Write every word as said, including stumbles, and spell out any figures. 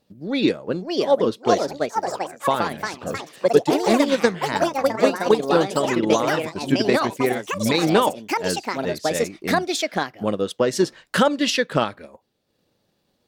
Rio, and Rio, all those places. All those places. All those places. Fine, fine, fine, fine. But, but do any, any of them have? Wait, wait, wait, wait don't tell me live at the Studebaker Theater. May know. Come to Chicago. One of those places. Come to Chicago. One of those places. Come to Chicago.